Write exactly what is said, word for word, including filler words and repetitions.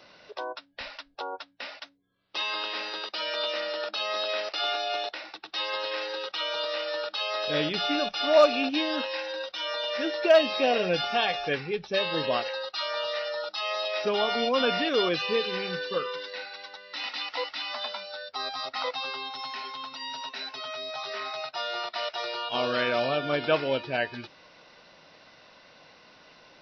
Now, you see the Froggy here? This guy's got an attack that hits everybody. So what we want to do is hit him first. Alright, I'll have my double attackers.